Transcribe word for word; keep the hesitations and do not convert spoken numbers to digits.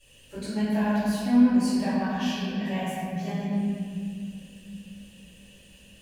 Faut tout de même faire attention, les supermarchés restent bien équipés.